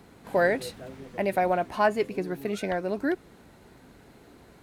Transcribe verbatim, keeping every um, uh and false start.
record, and if I want to pause it because we're finishing our little group,